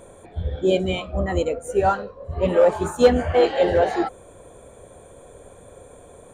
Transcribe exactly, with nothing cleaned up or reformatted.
tiene una dirección en lo eficiente, en lo eficaz.